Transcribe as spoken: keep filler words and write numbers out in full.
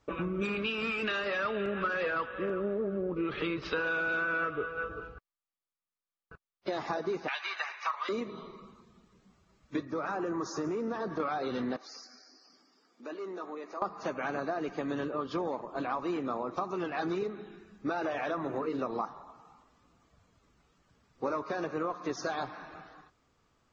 المؤمنين يوم يقوم الحساب. حديث عديدة الترغيب بالدعاء للمسلمين مع الدعاء للنفس، بل إنه يترتب على ذلك من الأجور العظيمة والفضل العميم ما لا يعلمه إلا الله. ولو كان في الوقت سعة